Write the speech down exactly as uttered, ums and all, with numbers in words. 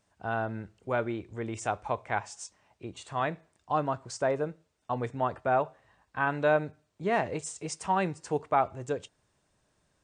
um, where we release our podcasts each time. I'm Michael Statham. I'm with Mike Bell. And um, yeah, it's it's time to talk about the Dutch